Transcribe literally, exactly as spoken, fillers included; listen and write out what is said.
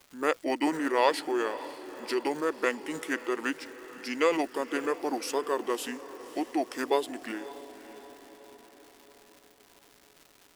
ਮੈਂ ਉਦੋਂ ਨਿਰਾਸ਼ ਹੋਇਆ ਜਦੋਂ ਮੈਂ ਬੈਂਕਿੰਗ ਖੇਤਰ ਵਿੱਚ ਜਿਨ੍ਹਾਂ ਲੋਕਾਂ 'ਤੇ ਮੈਂ ਭਰੋਸਾ ਕਰਦਾ ਸੀ ਉਹ ਧੋਖੇਬਾਜ਼ ਨਿਕਲੇ।